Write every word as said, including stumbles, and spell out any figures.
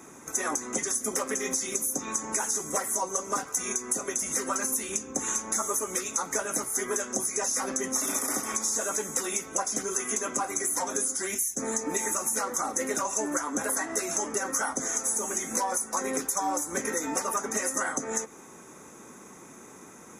Down, you just threw up in your jeans. Got your wife all on my D. Tell me, do you wanna see? Coming for me, I'm gunning for free with a Uzi. I shot up in G. Shut up and bleed. Watching you leaking the body gets all in the streets. Niggas on SoundCloud, they get a whole round. Matter of fact, they whole damn crowd. So many bars on the guitars, making they motherfucking pants brown.